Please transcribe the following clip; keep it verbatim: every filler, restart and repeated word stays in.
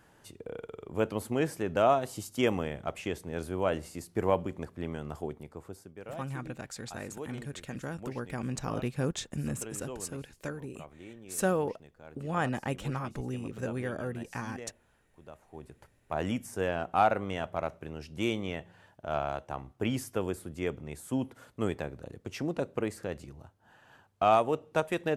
В этом смысле, да, системы общественные развивались из первобытных племен охотников и собирателей. Fun habit exercise. I'm Coach Kendra, the workout mentality coach, and this is episode thirty. So, one, I cannot believe that we are already at. Куда входит полиция, армия, аппарат принуждения, там приставы, судебный суд, ну и так далее. Почему так происходило? А вот ответ на этот